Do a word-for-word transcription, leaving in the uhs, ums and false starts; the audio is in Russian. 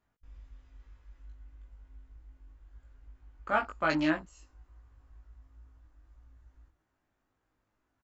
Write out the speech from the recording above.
Как понять?